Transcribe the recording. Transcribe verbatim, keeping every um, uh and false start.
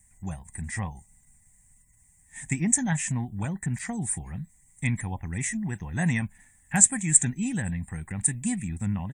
well control. The International Well Control Forum, in cooperation with Oilenium, has produced an e-learning program to give you the knowledge